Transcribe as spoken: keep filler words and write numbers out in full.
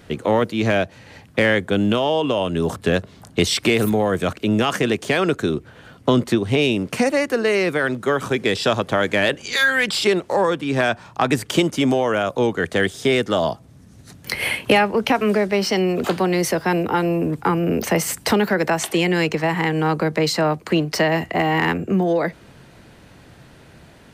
ag ordaithe ar go nálánuachta is scéal mór bheach I ngachile ceannachu an tú hain. Ced é de léamh ar an gurchuige seochatarga an irid sin ordaithe agus cinti móra ógart ar chéad lá. Ja, well, Captain Gurbation go bonúsach an an an sais tunnachar go das déanú ag go bheith ná Gurbation puinte um, mór.